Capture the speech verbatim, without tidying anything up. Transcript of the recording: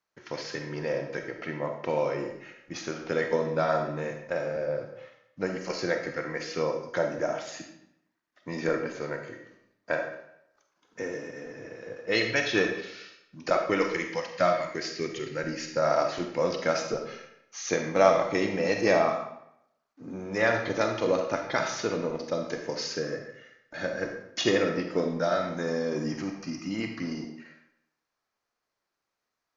che fosse imminente, che prima o poi, viste tutte le condanne, eh, non gli fosse neanche permesso candidarsi. Non gli sarebbe stato neanche... eh. E, e invece, da quello che riportava questo giornalista sul podcast, sembrava che i media neanche tanto lo attaccassero, nonostante fosse eh, pieno di condanne di tutti i tipi.